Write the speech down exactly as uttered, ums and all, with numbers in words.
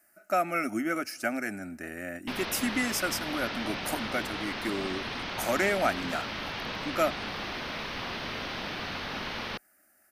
감을 의회가 주장을 했는데 이게 티비에서 쓴 거였던 거, 그러니까 저기 그 거래용 아니냐. 그러니까